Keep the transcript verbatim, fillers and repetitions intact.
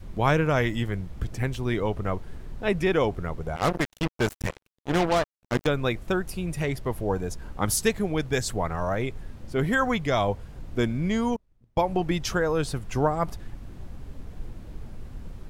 Why did I even potentially open up? I did open up with that. I'm going to keep this take. You know what? I've done like thirteen takes before this. I'm sticking with this one, alright? So here we go. The new Bumblebee trailers have dropped.